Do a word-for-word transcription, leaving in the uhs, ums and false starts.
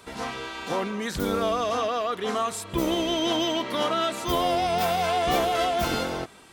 Con mis lágrimas tu corazón